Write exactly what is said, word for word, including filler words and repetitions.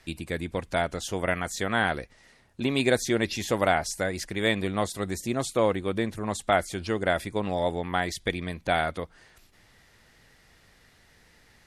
politica di portata sovranazionale. L'immigrazione ci sovrasta, iscrivendo il nostro destino storico dentro uno spazio geografico nuovo mai sperimentato.